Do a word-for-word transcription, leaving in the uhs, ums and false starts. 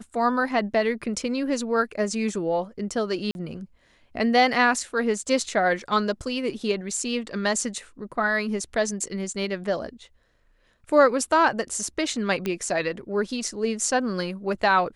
the former had better continue his work as usual until the evening, and then ask for his discharge on the plea that he had received a message requiring his presence in his native village. For it was thought that suspicion might be excited were he to leave suddenly without